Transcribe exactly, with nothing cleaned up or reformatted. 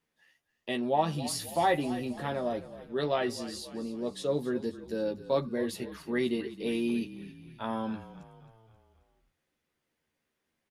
And while he's fighting, he kinda, like, realizes when he looks over that the bugbears had created a, um